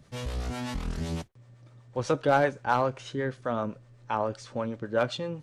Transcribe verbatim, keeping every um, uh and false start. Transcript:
What's up guys, Alex here from Alex twenty Production.